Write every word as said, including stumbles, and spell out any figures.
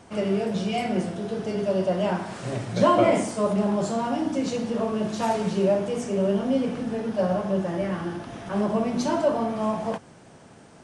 Gli O G M su tutto il territorio italiano. Già adesso abbiamo solamente i centri commerciali giganteschi dove non viene più venuta la roba italiana. Hanno cominciato con